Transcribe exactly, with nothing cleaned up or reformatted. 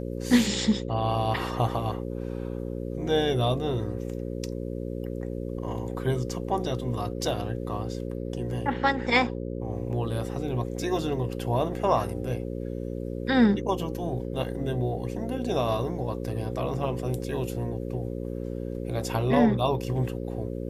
아 근데 나는 어 그래도 첫 번째가 좀 더 낫지 않을까 싶긴 해. 첫 번째? 어 뭐 내가 사진을 막 찍어주는 걸 좋아하는 편은 아닌데 응. 찍어줘도 나 근데 뭐 힘들진 않은 것 같아. 그냥 다른 사람 사진 찍어주는 것도 그러니까 잘 나오면 응. 나도 기분 좋고